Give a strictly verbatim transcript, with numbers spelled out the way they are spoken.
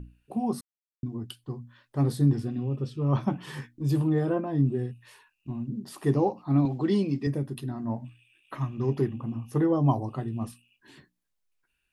コースのがきっと楽しいんですよね。私は自分がやらないんで、うんですけど、あのグリーンに出た時のあの感動というのかな、それはまあ分かります。